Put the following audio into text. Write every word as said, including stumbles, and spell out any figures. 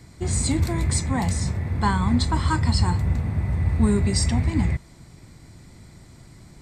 Super Express bound for Hakata. We will be stopping at